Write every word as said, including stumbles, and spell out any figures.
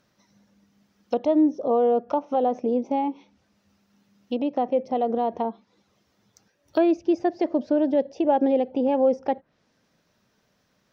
Buttons और कफ वाला sleeves है, ये भी काफ़ी अच्छा लग रहा था। और इसकी सबसे खूबसूरत जो अच्छी बात मुझे लगती है वो इसका